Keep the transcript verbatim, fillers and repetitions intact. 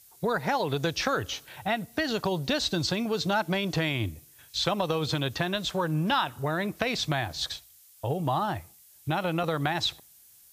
were held at the church and physical distancing was not maintained. Some of those in attendance were not wearing face masks. Oh my, not another mask.